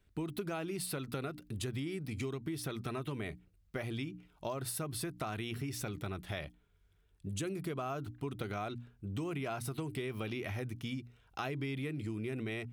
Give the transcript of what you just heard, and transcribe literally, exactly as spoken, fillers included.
پرتگالی سلطنت جدید یورپی سلطنتوں میں پہلی اور سب سے تاریخی سلطنت ہے۔ جنگ کے بعد پرتگال دو ریاستوں کے ولی عہد کی آئیبیرین یونین میں